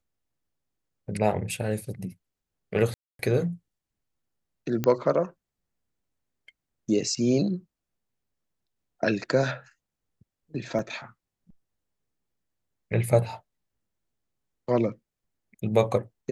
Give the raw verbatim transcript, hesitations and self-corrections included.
لا مش عارفة دي. قول كده. البقرة، ياسين، الكهف، الفتحة. الفتحة. غلط. البقرة.